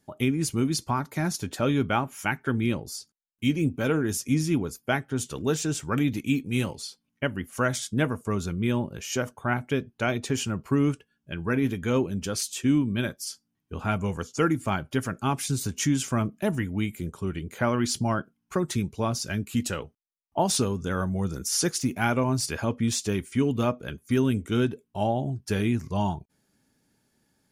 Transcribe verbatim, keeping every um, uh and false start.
eighties Movies Podcast to tell you about Factor meals. Eating better is easy with Factor's delicious, ready-to-eat meals. Every fresh, never-frozen meal is chef-crafted, dietitian-approved, and ready to go in just two minutes. You'll have over thirty-five different options to choose from every week, including Calorie Smart, Protein Plus, and Keto. Also, there are more than sixty add-ons to help you stay fueled up and feeling good all day long.